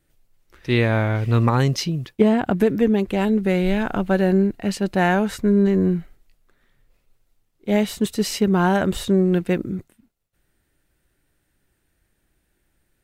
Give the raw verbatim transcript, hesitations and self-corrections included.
Det er noget meget intimt. Ja, og hvem vil man gerne være, og hvordan, altså der er jo sådan en, ja, jeg synes, det siger meget om sådan, hvem,